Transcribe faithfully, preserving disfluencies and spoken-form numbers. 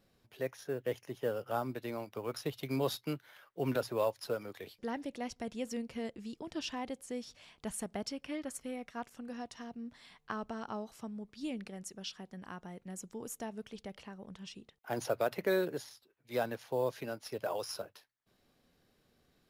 komplexe rechtliche Rahmenbedingungen berücksichtigen mussten, um das überhaupt zu ermöglichen. Bleiben wir gleich bei dir, Sönke. Wie unterscheidet sich das Sabbatical, das wir ja gerade von gehört haben, aber auch vom mobilen grenzüberschreitenden Arbeiten? Also wo ist da wirklich der klare Unterschied? Ein Sabbatical ist wie eine vorfinanzierte Auszeit.